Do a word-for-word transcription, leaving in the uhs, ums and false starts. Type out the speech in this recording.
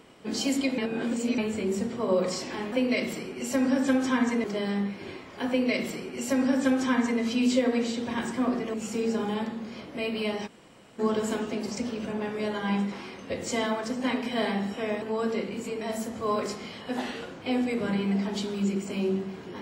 She's given them amazing support, and I think that some, sometimes in the, I think that some, sometimes in the future we should perhaps come up with an Sue's honour, maybe a award or something just to keep her memory alive. But uh, I want to thank her for an award that is in her support of everybody in the country music scene.